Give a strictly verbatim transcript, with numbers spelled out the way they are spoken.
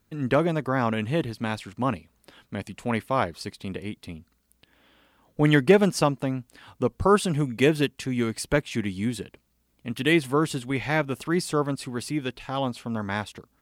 and dug in the ground and hid his master's money. Matthew twenty-five, sixteen to eighteen. When you're given something, the person who gives it to you expects you to use it. In today's verses, we have the three servants who received the talents from their master.